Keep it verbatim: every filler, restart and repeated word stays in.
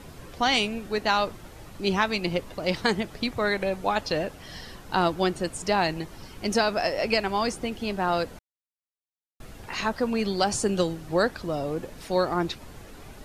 playing without me having to hit play on it. People are going to watch it uh, once it's done. And so, I've, again, I'm always thinking about how can we lessen the workload for entrepreneurs